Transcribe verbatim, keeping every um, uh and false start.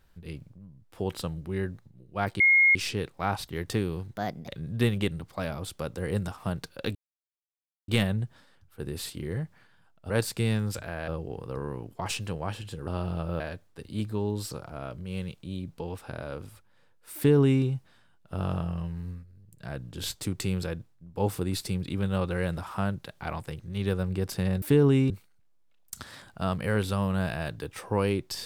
they pulled some weird, wacky shit last year too, but didn't get into playoffs, but they're in the hunt again for this year. Redskins at the Washington, Washington uh, at the Eagles. Uh, me and E both have Philly. Um, I just two teams. I both of these teams, even though they're in the hunt, I don't think neither of them gets in. Philly, um, Arizona at Detroit.